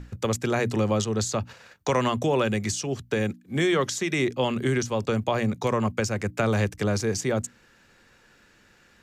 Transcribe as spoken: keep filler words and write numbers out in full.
valitettavasti lähitulevaisuudessa koronaan kuolleidenkin suhteen. New York City on Yhdysvaltojen pahin koronapesäke tällä hetkellä ja se sijaitsee